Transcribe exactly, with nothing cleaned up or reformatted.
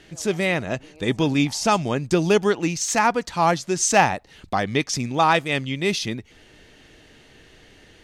In Savannah, they believe someone deliberately sabotaged the set by mixing live ammunition